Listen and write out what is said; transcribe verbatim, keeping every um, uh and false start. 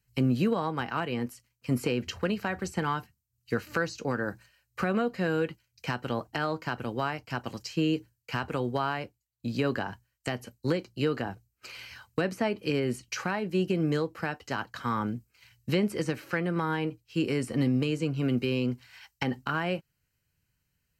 And you all, my audience, can save twenty-five percent off your first order. Promo code capital L, capital Y, capital T, capital Y, yoga. That's Lit Yoga. Website is try vegan meal prep dot com. Vince is a friend of mine. He is an amazing human being. And I